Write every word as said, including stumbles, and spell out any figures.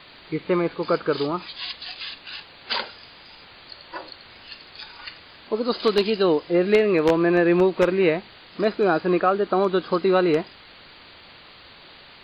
इससे मैं इसको कट कर दूंगा। ओके दोस्तों, देखिए जो एयर लेयरिंग है वो मैंने रिमूव कर ली है। मैं इसको यहाँ से निकाल देता हूँ, जो छोटी वाली है